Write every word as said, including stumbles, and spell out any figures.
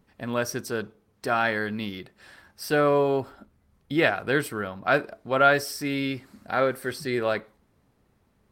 unless it's a dire need. So yeah, there's room. I what I see, I would foresee like